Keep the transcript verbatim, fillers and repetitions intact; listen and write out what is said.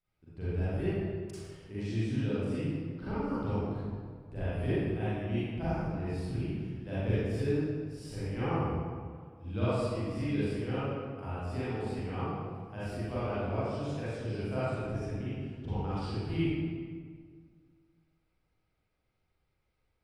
de David. Et Jésus leur dit, comment donc David, animé par l'Esprit, l'appelle-t-il Seigneur? Lorsqu'il dit le Seigneur a dit à mon Seigneur, assieds-toi à la droite jusqu'à ce que je fasse de tes ennemis ton marchepied.